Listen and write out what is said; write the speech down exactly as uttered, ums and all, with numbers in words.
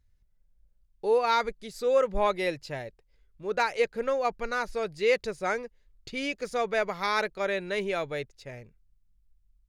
ओ आब किशोर भऽ गेल छथि मुदा एखनहु अपनासँ जेठ सङ्ग ठीकसँ व्यवहार करय नहि अबैत छनि।